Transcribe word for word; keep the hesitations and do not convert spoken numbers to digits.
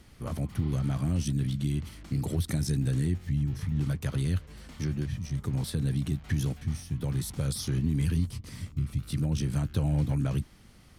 Avant tout un marin, j'ai navigué une grosse quinzaine d'années, puis au fil de ma carrière, je, j'ai commencé à naviguer de plus en plus dans l'espace numérique. Et effectivement, j'ai vingt ans dans le maritime.